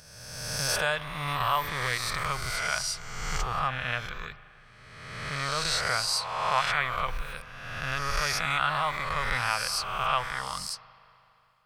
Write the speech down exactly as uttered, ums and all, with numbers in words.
Instead, healthy ways to cope with stress will come inevitably. When you're really stressed, watch how you cope with it, and then replace any unhealthy coping habits with healthier ones.